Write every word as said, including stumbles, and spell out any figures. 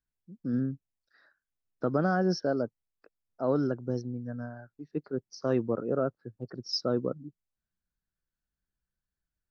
مم. طب انا عايز اسالك، اقول لك بقى يا زميلي، انا في فكره سايبر، ايه رايك في فكره السايبر دي؟